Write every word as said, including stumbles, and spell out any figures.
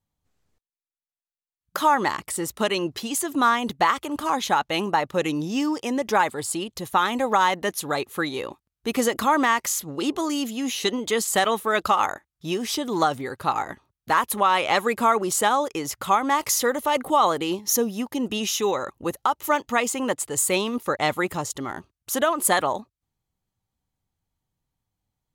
CarMax is putting peace of mind back in car shopping by putting you in the driver's seat to find a ride that's right for you. Because at CarMax, we believe you shouldn't just settle for a car. You should love your car. That's why every car we sell is CarMax certified quality, so you can be sure with upfront pricing that's the same for every customer. So don't settle.